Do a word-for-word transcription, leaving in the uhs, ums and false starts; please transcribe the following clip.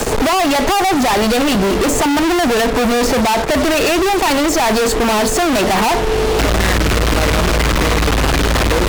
वह यथावत जारी रहेगी। इस संबंध में गोरखपुर न्यूज से बात करते हुए एडीएम फाइनेंस राजेश कुमार सिंह ने कहा,